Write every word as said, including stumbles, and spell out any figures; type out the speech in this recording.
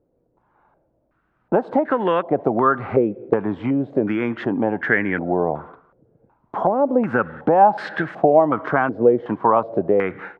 Let's take a look at the word hate that is used in the ancient Mediterranean world. Probably the best form of translation for us today